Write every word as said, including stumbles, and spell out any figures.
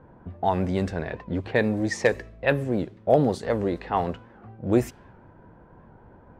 on the internet. You can reset every, almost every account with